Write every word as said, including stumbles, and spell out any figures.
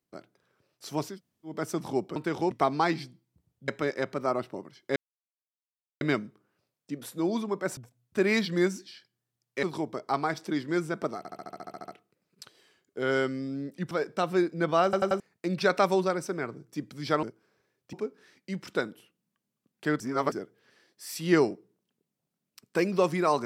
Se vocês têm uma peça de roupa, não tem roupa, está mais... É para é para dar aos pobres. É, é mesmo. Tipo, se não usa uma peça de três meses, é de roupa. Há mais de três meses é para dar. Um, e estava na base em que já estava a usar essa merda. Tipo, já não... Tipo, e, portanto, o que eu dizia, a dizer, se eu tenho de ouvir alguém